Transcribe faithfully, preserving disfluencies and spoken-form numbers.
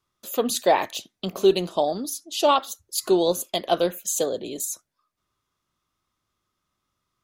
from scratch, including homes, shops, schools, and other facilities.